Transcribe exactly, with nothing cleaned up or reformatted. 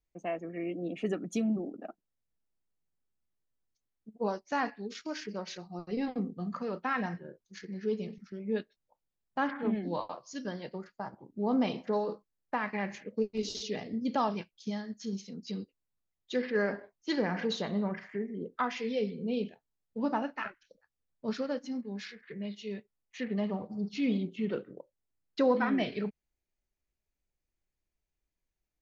一下，就是你是怎么精读的？我在读硕士的时候，因为我们文科有大量的就是那 reading 就是阅读，但是嗯我基本也都是泛读，我每周大概只会选一到两篇进行精读，就是基本上是选那种十几、二十页以内的，我会把它打出来。我说的精读是指那句，是指那种一句一句的读，就我把每嗯一个